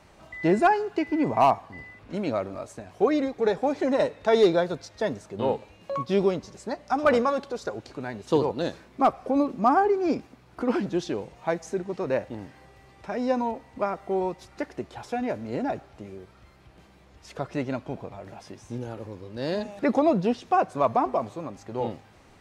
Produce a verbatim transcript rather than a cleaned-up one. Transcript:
デザイン的には意味があるのはですね、ホイール、これホイールね、タイヤ意外とちっちゃいんですけど、うん、じゅうごインチですね。あんまり今時としては大きくないんですけど、ね、まあこの周りに黒い樹脂を配置することで、うん、タイヤのはこうちっちゃくて華奢には見えないっていう視覚的な効果があるらしいです。なるほどね。でこの樹脂パーツはバンパーもそうなんですけど、うん、